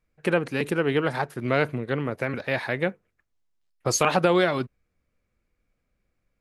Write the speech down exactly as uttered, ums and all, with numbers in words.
كده بتلاقيه كده بيجيب لك حاجات في دماغك من غير ما تعمل اي حاجه. فالصراحه ده وقع